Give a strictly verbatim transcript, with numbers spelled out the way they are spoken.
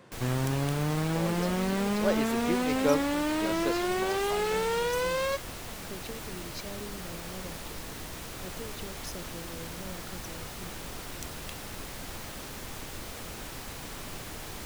What is the deal maker you're searching for, Simon?